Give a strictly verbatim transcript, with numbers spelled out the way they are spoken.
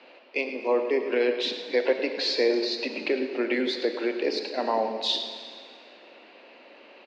In vertebrates, hepatic cells typically produce the greatest amounts.